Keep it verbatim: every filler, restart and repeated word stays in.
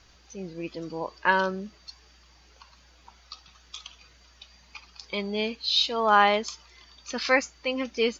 Seems reasonable. Um, initialize. So first thing I have to do is